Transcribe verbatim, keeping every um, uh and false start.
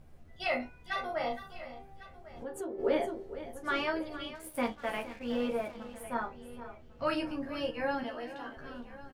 Here, jump a whiff. What's a whiff? It's my own unique scent that I created myself. Or you can create your own at whiff dot com.